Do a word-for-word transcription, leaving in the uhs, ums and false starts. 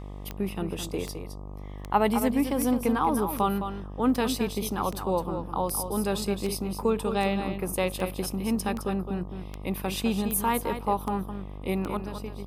Büchern besteht. Aber diese, Aber diese Bücher, Bücher sind genauso von, von unterschiedlichen Autoren, aus unterschiedlichen kulturellen und gesellschaftlichen Hintergründen, in verschiedenen Zeitepochen, in unterschiedlichen